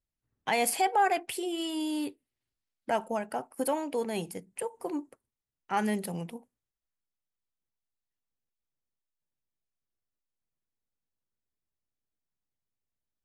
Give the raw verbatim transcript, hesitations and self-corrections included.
아예 세 발의 피라고 할까? 그 정도는 이제 조금 아는 정도?